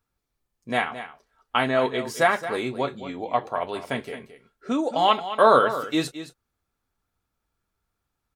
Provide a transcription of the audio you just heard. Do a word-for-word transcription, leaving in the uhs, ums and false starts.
Now, I know exactly what you are probably thinking. Who on earth is